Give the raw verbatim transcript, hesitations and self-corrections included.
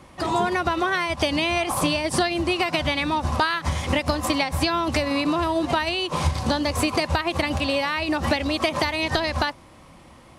¿Cómo nos vamos a detener si eso indica que tenemos paz, reconciliación, que vivimos en un país donde existe paz y tranquilidad y nos permite estar en estos espacios?